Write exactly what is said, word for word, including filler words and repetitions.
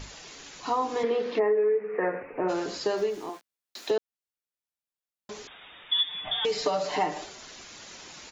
How many calories does a serving of stir fry sauce have?